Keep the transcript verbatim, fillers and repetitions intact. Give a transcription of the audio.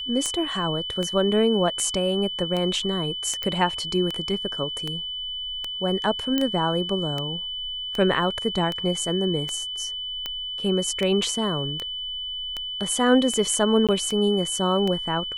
Mister Howitt was wondering what staying at the ranch nights could have to do with the difficulty, when up from the valley below, from out the darkness and the mists, came a strange sound, a sound as if someone were singing a song without